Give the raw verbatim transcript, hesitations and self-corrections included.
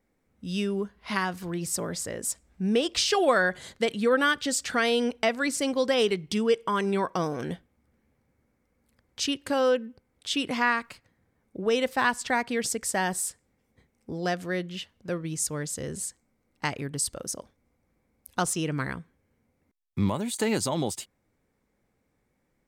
you have resources. Make sure that you're not just trying every single day to do it on your own. Cheat code, cheat hack, way to fast track your success. Leverage the resources at your disposal. I'll see you tomorrow. Mother's Day is almost